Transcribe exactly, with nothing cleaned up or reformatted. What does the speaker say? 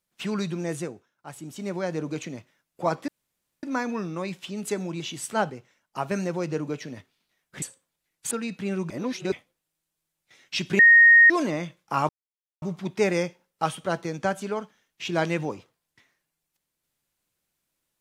Fiul lui Dumnezeu, a simțit nevoia de rugăciune. Cu atât mai mult noi, ființe muriri și slabe, avem nevoie de rugăciune. Hristos prin rugăciune, nu știu, și prin rugăciune a avut putere asupra tentațiilor și la nevoi.